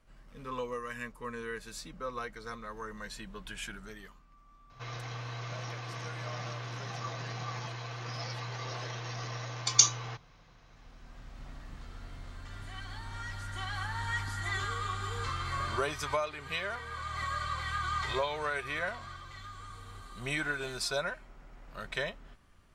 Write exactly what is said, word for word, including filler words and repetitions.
In the lower right hand corner there is a seatbelt light because I'm not wearing my seatbelt to shoot a video. Raise the volume here, lower it here, muted in the center, okay?